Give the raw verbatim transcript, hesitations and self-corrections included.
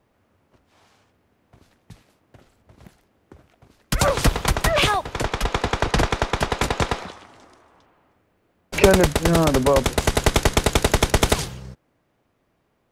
Help! كلب هذا بابا.